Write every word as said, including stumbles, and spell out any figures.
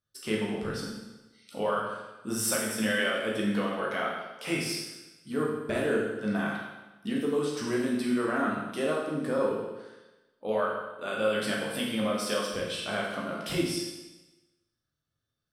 capable person. Or this is the second scenario, I didn't go and work out. Case, you're better than that. You're the most driven dude around. Get up and go. Or uh, the other example, thinking about a sales pitch I have coming up. Case,